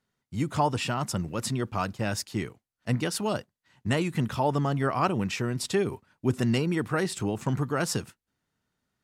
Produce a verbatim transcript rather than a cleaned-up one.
You call the shots on what's in your podcast queue. And guess what? Now you can call them on your auto insurance too with the Name Your Price tool from Progressive.